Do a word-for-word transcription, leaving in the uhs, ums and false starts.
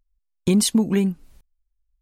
Indsmugling.